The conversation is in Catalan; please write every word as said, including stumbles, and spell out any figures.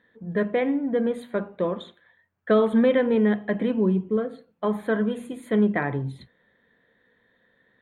depèn de més factors que els merament atribuïbles als servicis sanitaris.